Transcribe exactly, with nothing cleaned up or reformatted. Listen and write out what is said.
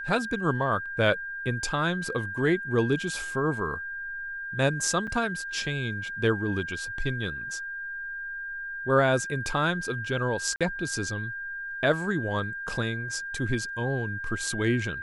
has been remarked that in times of great religious fervor, men sometimes change their religious opinions, whereas in times of general skepticism, everyone clings to his own persuasion.